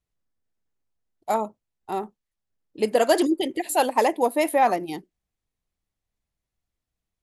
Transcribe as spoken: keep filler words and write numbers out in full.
اه. اه. للدرجه دي ممكن تحصل حالات وفاه فعلا يعني؟